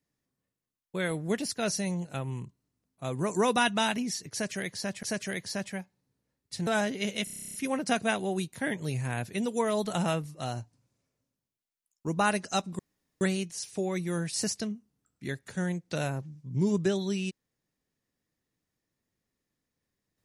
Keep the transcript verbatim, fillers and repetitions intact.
where we're discussing um, uh, ro- robot bodies, et cetera, et cetera, et cetera, et cetera. Uh, if you want to talk about what we currently have in the world of uh, robotic upgrades for your system, your current uh, movability,